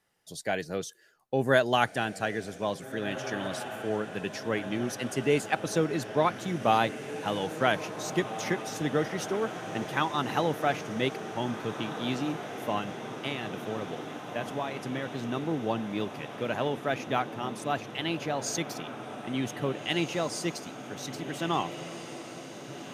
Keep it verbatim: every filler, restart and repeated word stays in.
So Scotty's the host over at Locked On Tigers, as well as a freelance journalist for the Detroit News. And today's episode is brought to you by HelloFresh. Skip trips to the grocery store and count on HelloFresh to make home cooking easy, fun, and affordable. That's why it's America's number one meal kit. Go to HelloFresh.com slash NHL60 and use code N H L sixty for sixty percent off